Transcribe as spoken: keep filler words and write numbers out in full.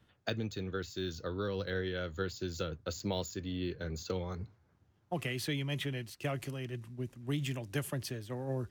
Edmonton versus a rural area versus a, a small city and so on. Okay, so you mentioned it's calculated with regional differences, or, or